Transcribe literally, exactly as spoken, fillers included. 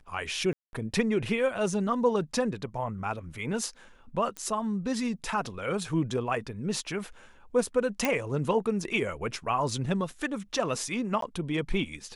I should have continued here as an humble attendant upon Madam Venus, but some busy tattlers who delight in mischief whispered a tale in Vulcan's ear which roused in him a fit of jealousy not to be appeased.